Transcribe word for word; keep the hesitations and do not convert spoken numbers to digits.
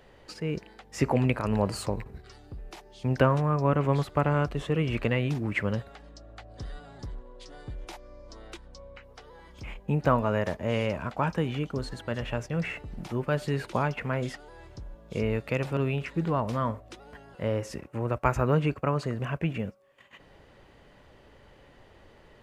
você se comunicar no modo solo. Então agora vamos para a terceira dica, né, e última, né. Então galera, é, a quarta dica vocês podem achar assim, oxe, do versus squad, mas é, eu quero evoluir individual, não. É, vou dar passar duas dicas pra vocês, bem rapidinho.